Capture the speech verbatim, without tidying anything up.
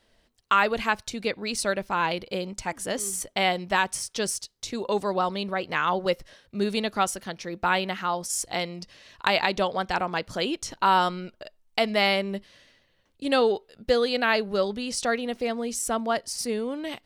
I would have to get recertified in Texas, mm-hmm. and that's just too overwhelming right now with moving across the country, buying a house, and I, I don't want that on my plate. Um, and then, you know, Billy and I will be starting a family somewhat soon.